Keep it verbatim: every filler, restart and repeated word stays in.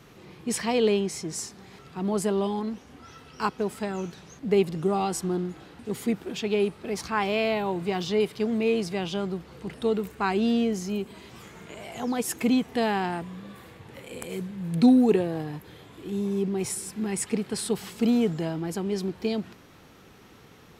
israelenses, a Moselon, Appelfeld, David Grossman. Eu, fui, eu cheguei para Israel, viajei, fiquei um mês viajando por todo o país. E é uma escrita é, dura, e uma, uma escrita sofrida, mas ao mesmo tempo